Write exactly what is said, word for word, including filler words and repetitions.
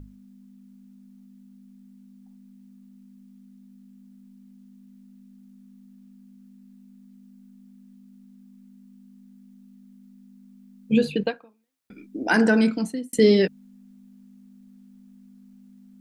Je suis d'accord. Un dernier conseil, c'est